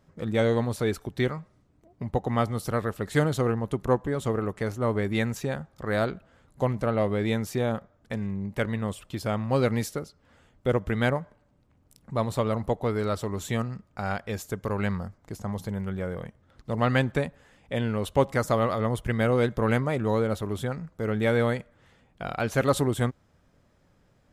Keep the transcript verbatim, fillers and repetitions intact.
El día de hoy vamos a discutir un poco más nuestras reflexiones sobre el motu propio, sobre lo que es la obediencia real contra la obediencia en términos quizá modernistas. Pero primero vamos a hablar un poco de la solución a este problema que estamos teniendo el día de hoy. Normalmente en los podcasts hablamos primero del problema y luego de la solución, pero el día de hoy, al ser la solución,